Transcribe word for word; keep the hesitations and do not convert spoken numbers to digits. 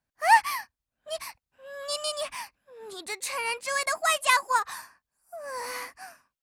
啊！你你你你你这趁人之危的坏家伙！啊